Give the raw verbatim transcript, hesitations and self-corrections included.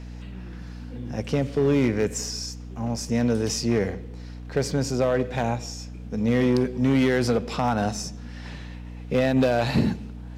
I can't believe it's almost the end of this year. Christmas has already passed. The New Year's is upon us. And uh,